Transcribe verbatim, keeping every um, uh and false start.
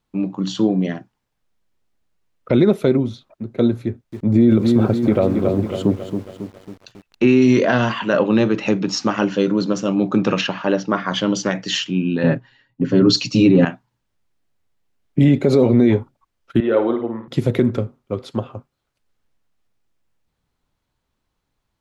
ام كلثوم يعني. خلينا في فيروز نتكلم فيها، دي اللي بسمعها كتير عند ام كلثوم. ايه احلى اغنيه بتحب تسمعها لفيروز مثلا؟ ممكن ترشحها لي اسمعها عشان ما سمعتش ل- لفيروز كتير يعني. في كذا اغنيه، في اولهم كيفك انت لو تسمعها.